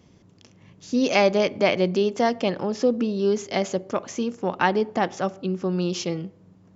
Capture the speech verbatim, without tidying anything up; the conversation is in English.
He added that the data can also be used as a proxy for other types of information